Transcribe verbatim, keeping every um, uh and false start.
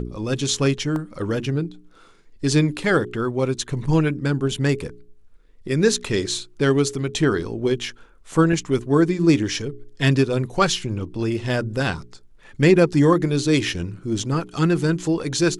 a legislature, a regiment, is in character what its component members make it. In this case, there was the material which, furnished with worthy leadership, and it unquestionably had that, made up the organization whose not uneventful existence